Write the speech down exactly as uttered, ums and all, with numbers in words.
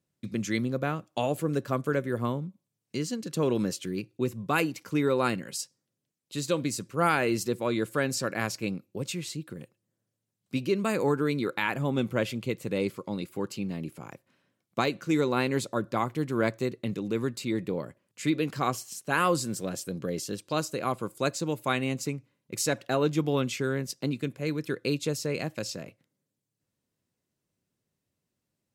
you've been dreaming about, all from the comfort of your home, isn't a total mystery with Byte clear aligners. Just don't be surprised if all your friends start asking, what's your secret? Begin by ordering your at-home impression kit today for only fourteen ninety-five dollars. Byte clear aligners are doctor-directed and delivered to your door. Treatment costs thousands less than braces, plus they offer flexible financing, accept eligible insurance, and you can pay with your H S A F S A.